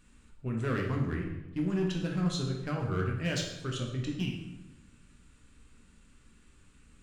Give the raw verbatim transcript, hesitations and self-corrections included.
When very hungry, he went into the house of a cowherd and asked for something to eat.